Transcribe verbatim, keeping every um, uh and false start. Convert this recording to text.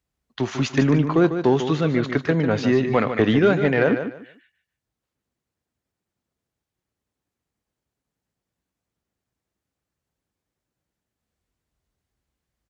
¿Tú fuiste el único de todos tus amigos que terminó así de, bueno, herido en general?